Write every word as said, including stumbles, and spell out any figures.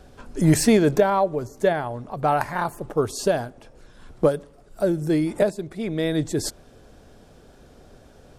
You see the Dow was down about a half a percent, but uh, the S and P managed to